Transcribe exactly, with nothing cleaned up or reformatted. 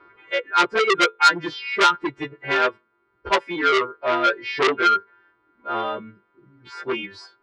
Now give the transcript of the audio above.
I'll tell you that I'm just shocked it didn't have puffier uh, shoulder um, sleeves.